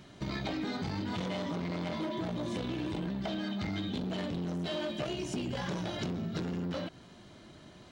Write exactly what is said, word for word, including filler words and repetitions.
Felicidad.